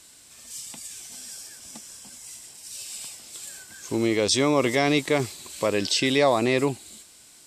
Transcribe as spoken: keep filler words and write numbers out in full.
Fumigación orgánica para el chile habanero.